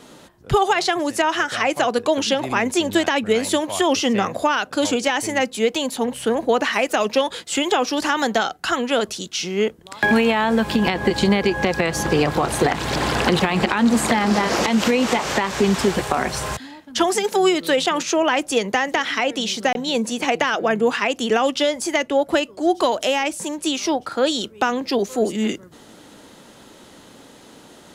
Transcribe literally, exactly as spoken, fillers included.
破坏珊瑚礁和海藻的共生环境最大元凶就是暖化。科学家现在决定从存活的海藻中寻找出它们的抗热体质。We are looking at the genetic diversity of what's left and trying to understand that and breed that back into the forest. 重新复育，嘴上说来简单，但海底实在面积太大，宛如海底捞针。现在多亏 Google A I 新技术，可以帮助复育。